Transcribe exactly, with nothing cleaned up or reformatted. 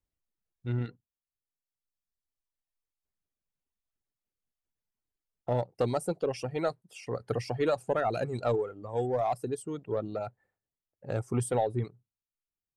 مهم. اه، طب مثلا ترشحينا ترشحي لي اتفرج على انهي الاول، اللي هو عسل اسود ولا آه، فول الصين العظيم؟